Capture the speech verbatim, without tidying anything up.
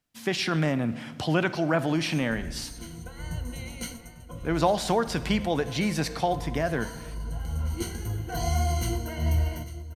fishermen and political revolutionaries. There was all sorts of people that Jesus called together.